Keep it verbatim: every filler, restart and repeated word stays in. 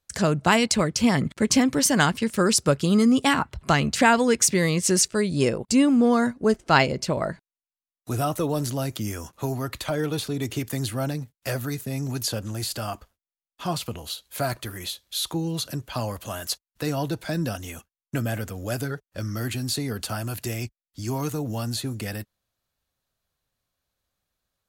Code Viator ten for ten percent off your first booking in the app. Find travel experiences for you. Do more with Viator. Without the ones like you, who work tirelessly to keep things running, everything would suddenly stop. Hospitals, factories, schools, and power plants, they all depend on you. No matter the weather, emergency, or time of day, you're the ones who get it